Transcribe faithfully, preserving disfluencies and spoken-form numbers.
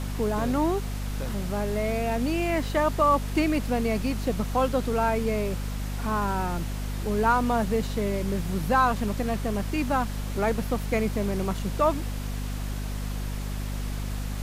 כולנו, אבל אני אשאר פה אופטימית ואני אגיד שבכל זאת אולי העולם הזה שמבוזר, שנותן אלטרנטיבה, אולי בסוף כן ייתן ממנו משהו טוב.